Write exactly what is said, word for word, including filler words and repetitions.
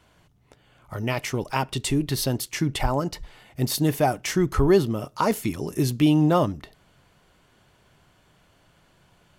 Our natural aptitude to sense true talent and sniff out true charisma, I feel, is being numbed.